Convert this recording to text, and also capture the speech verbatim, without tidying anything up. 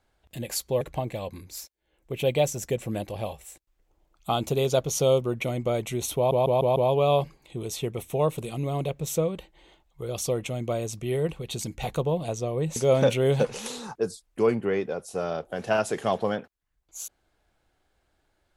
and explore punk albums, which I guess is good for mental health. On today's episode, we're joined by Drew Swalwell, who was here before for the Unwound episode. We also are joined by his beard, which is impeccable, as always. Go on, Drew. It's going great. That's a fantastic compliment.